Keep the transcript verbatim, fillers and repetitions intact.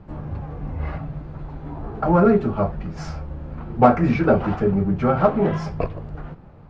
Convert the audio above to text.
I would like to have peace. But at least you should have treated me with joy and happiness.